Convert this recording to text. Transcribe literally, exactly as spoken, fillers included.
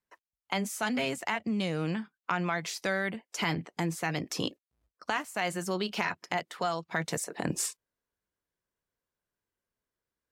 and Sundays at noon on March third, tenth, and seventeenth. Class sizes will be capped at twelve participants.